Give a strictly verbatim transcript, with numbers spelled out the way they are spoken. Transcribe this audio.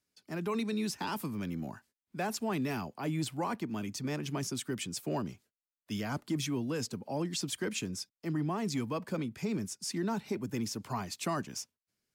and I don't even use half of them anymore. That's why now I use Rocket Money to manage my subscriptions for me. The app gives you a list of all your subscriptions and reminds you of upcoming payments so you're not hit with any surprise charges.